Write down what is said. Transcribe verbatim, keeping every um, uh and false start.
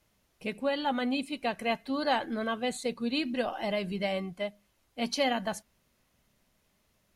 Che quella magnifica creatura non avesse equilibrio era evidente, e c'era da